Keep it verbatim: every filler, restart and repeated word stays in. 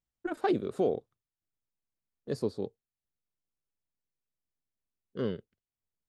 これ ファイブ？ フォー？ え、そうそう。うん。